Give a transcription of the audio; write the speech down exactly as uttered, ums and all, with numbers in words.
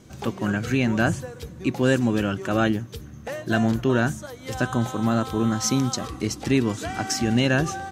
con las riendas y poder mover al caballo. La montura está conformada por una cincha, estribos, accioneras